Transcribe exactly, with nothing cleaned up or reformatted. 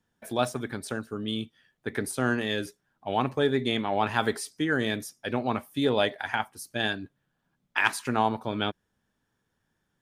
It's less of the concern for me. The concern is I want to play the game. I want to have experience. I don't want to feel like I have to spend astronomical amounts